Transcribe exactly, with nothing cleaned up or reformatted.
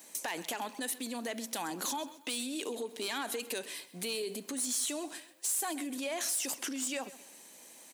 Espagne, quarante-neuf millions d'habitants, un grand pays européen avec des, des positions singulières sur plusieurs